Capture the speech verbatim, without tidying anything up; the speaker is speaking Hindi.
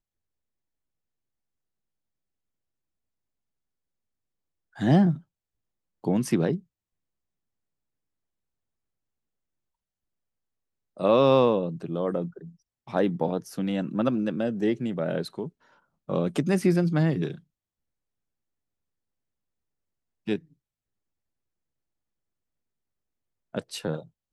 हैं? कौन सी भाई? ओ the Lord of the rings. भाई बहुत सुनी है, मतलब न- मैं देख नहीं पाया इसको। अ, कितने सीजन्स में है ये? ये- अच्छा।